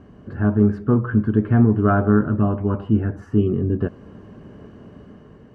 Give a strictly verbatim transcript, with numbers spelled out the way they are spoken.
having spoken to the camel driver about what he had seen in the desert.